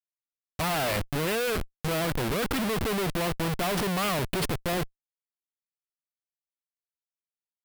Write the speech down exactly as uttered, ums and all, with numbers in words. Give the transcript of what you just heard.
Hi, we're Veronica. Where could we finish walk one thousand miles just to